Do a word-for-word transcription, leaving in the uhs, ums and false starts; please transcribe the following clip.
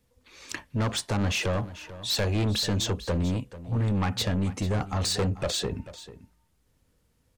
No obstant això, seguim sense obtenir una imatge nítida al cent per cent.